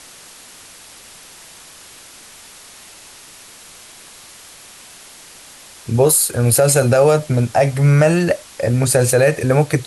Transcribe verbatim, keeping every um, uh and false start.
بص، المسلسل دوت من اجمل المسلسلات اللي ممكن